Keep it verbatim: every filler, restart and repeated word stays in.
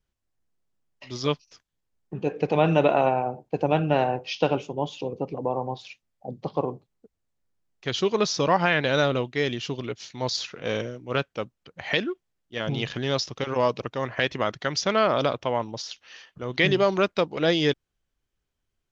بالظبط. انت تتمنى بقى تتمنى تشتغل في مصر ولا تطلع بره مصر بعد التخرج؟ كشغل الصراحة يعني أنا لو جالي شغل في مصر آه، مرتب حلو، يعني مم. يخليني أستقر وأقدر أكون حياتي بعد كام سنة، لا طبعا مصر. لو جالي مم. بقى مرتب قليل